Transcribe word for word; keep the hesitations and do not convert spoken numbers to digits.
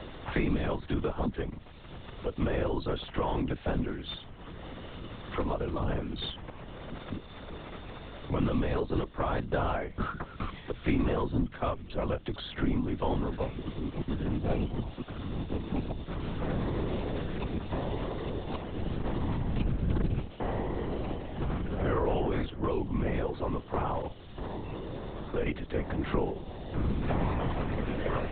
Females do the hunting, but males are strong defenders from other lions. When the males in a pride die, the females and cubs are left extremely vulnerable. There are always rogue males on the prowl, ready to take control.